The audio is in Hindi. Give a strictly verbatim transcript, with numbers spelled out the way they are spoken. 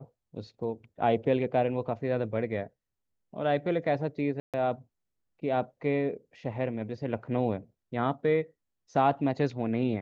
उसको आईपीएल के कारण वो काफ़ी ज़्यादा बढ़ गया है। और आईपीएल एक ऐसा चीज़ है आप कि आपके शहर में, जैसे लखनऊ है, यहाँ पे सात मैचेस होने ही हैं